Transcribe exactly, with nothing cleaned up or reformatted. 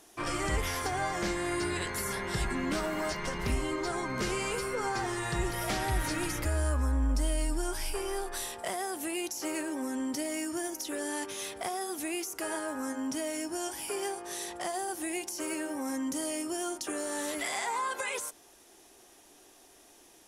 It hurts, you know what the pain will be worth. Every scar one day will heal, every tear one day will dry. Every scar one day will heal, every tear one day will dry. Every